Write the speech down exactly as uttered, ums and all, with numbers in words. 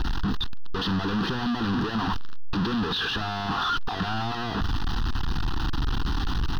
pues en Valencia en valenciano, ¿entiendes? O sea, ahora